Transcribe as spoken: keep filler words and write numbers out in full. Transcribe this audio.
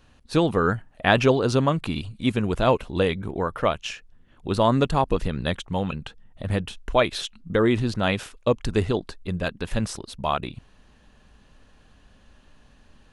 Silver, agile as a monkey, even without leg or crutch, was on the top of him next moment, and had twice buried his knife up to the hilt in that defenseless body.